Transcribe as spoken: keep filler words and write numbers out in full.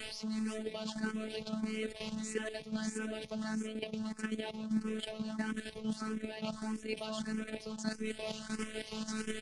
Şimdi başkanı ekmeği Siyaret Başkanı Bakanlığı Bakanlığı Bakanlığı Ulusal Güvenlik Konseyi Başkanı Bakanlığı Başkanı